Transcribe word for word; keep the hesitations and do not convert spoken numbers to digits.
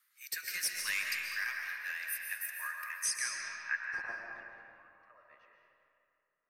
He took his plate, grabbed a knife and fork and scowled at the television.